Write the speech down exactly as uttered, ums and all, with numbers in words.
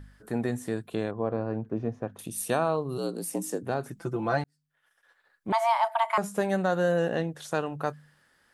a tendência que é agora a inteligência artificial, a, a ciência de dados e tudo mais. Mas eu, eu por acaso tenho andado a, a interessar um bocado